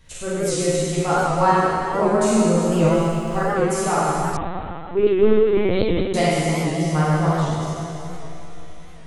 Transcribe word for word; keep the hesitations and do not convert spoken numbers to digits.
For this year to give up one or two of Leo, Parker's stock. We will be my conscience.